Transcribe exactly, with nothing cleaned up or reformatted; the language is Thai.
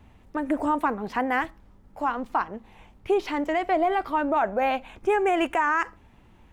มันคือความฝันของฉันนะความฝันที่ฉันจะได้ไปเล่นละครบรอดเวย์ที่อเมริกา